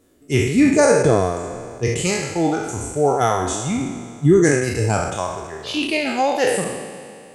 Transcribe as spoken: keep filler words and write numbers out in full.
If you've got a dog that can't hold it for four hours, you, you're going to need to have a talk with your dog. She can hold it for